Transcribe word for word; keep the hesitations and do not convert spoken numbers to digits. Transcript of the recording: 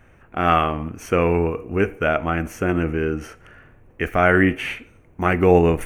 Um, so with that, my incentive is if I reach my goal of